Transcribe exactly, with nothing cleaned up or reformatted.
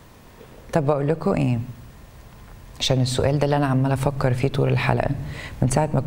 طب بقول لكم ايه، عشان السؤال ده اللي انا عماله افكر فيه طول الحلقه من ساعه ما